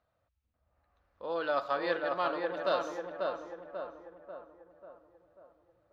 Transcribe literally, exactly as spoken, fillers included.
Hola Javier, mi hermano, ¿cómo estás? ¿Cómo estás?